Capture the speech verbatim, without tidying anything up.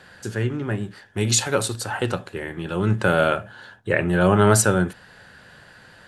بس فاهمني، ما, ي... ما يجيش حاجة قصاد صحتك. يعني لو انت، يعني لو انا مثلا